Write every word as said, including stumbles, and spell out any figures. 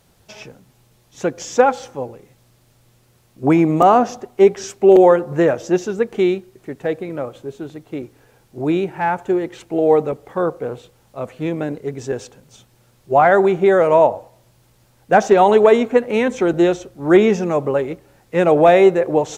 successfully, we must explore this. This is the key. If you're taking notes, this is the key. We have to explore the purpose of human existence. Why are we here at all? That's the only way you can answer this reasonably in a way that will